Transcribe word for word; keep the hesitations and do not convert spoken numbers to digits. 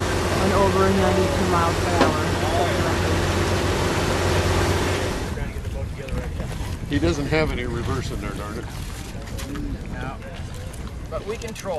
and over ninety-two miles per hour. He doesn't have any reverse in there, darn it. No. But we control.